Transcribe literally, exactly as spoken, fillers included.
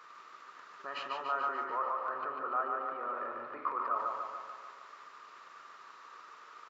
National Library Board, Tanjung Balaya Pier and Big Hotel.